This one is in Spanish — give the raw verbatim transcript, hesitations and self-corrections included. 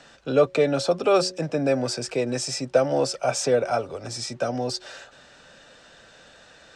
Lo que nosotros entendemos es que necesitamos hacer algo, necesitamos